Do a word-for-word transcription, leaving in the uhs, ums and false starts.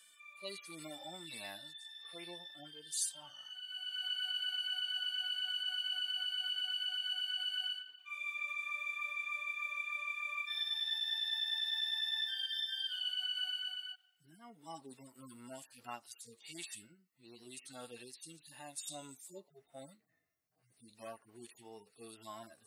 place we know only as Cradle Under the Star. Now, while we don't know much about this location, we at least know that it seems to have some focal point. The dark ritual that goes on at the